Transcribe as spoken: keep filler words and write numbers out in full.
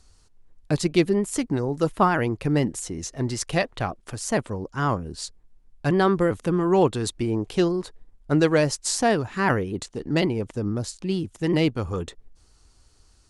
At a given signal, the firing commences and is kept up for several hours, a number of the marauders being killed and the rest so harried that many of them must leave the neighbourhood.